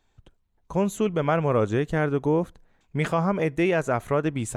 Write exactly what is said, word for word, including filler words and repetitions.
کنسول به من مراجعه کرد و گفت میخواهم عده‌ای از افراد بی